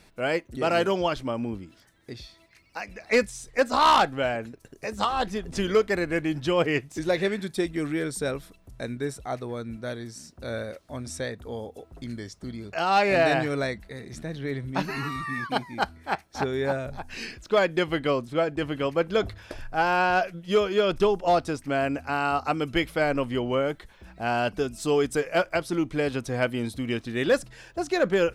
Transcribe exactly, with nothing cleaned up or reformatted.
right? Yeah, but yeah. I don't watch my movies. Ish. I, it's it's hard, man. It's hard to, to look at it and enjoy it. It's like having to take your real self and this other one that is uh, on set or in the studio. Oh, yeah. And then you're like, is that really me? So, yeah. It's quite difficult. It's quite difficult. But look, uh, you're, you're a dope artist, man. Uh, I'm a big fan of your work. Uh, th- so it's an a- absolute pleasure to have you in studio today. Let's let's get a bit